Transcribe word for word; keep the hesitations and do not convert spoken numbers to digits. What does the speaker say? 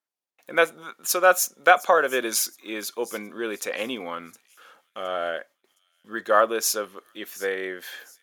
And that's so that's that part of it is is open really to anyone, uh, regardless of if they've